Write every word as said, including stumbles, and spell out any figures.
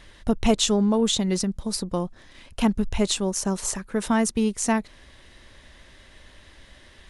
Perpetual motion is impossible. Can perpetual self-sacrifice be exact?